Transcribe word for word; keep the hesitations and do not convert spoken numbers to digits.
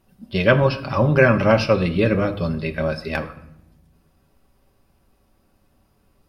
llegamos a un gran raso de hierba donde cabeceaban.